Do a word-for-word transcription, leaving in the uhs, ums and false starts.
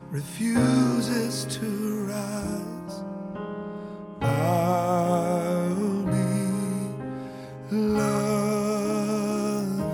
refuses to rise, I'll be loved.